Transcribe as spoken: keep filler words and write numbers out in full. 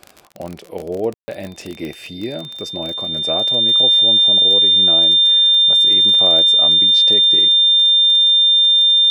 und Rode N T G vier, das neue Kondensatormikrofon von Rode, hinein, was ebenfalls am Beachtek D